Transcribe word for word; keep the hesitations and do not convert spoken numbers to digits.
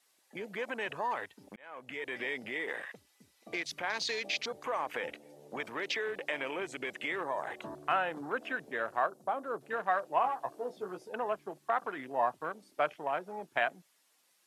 You've given it heart. Now get it in gear. It's Passage to Profit with Richard and Elizabeth Gearhart. I'm Richard Gearhart, founder of Gearhart Law, a full-service intellectual property law firm specializing in patent,